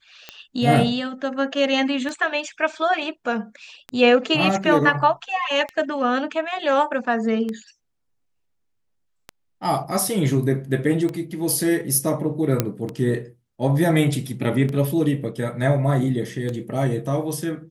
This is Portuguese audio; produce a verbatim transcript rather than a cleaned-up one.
E Ah, aí eu tava querendo ir justamente pra Floripa. E aí eu queria te ah, que perguntar legal. qual que é a época do ano que é melhor pra fazer isso. Ah, assim, Ju, de- depende do que, que você está procurando, porque, obviamente, que para vir para Floripa, que é, né, uma ilha cheia de praia e tal, você